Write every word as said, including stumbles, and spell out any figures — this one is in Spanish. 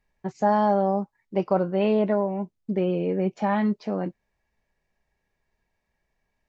asado, de cordero, de, de chancho.